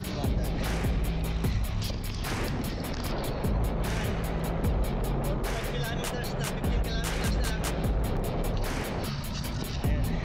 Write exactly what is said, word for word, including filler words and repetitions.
kilometers na fifteen kilometers na lang. Ayan.